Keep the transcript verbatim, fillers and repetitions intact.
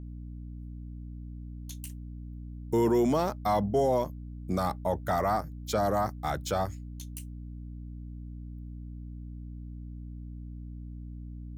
Oroma abụọ na ọkara chara acha.